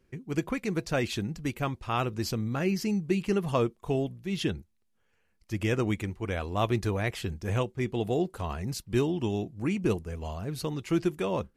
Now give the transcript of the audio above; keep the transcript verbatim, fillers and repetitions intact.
with a quick invitation to become part of this amazing beacon of hope called Vision. Together we can put our love into action to help people of all kinds build or rebuild their lives on the truth of God.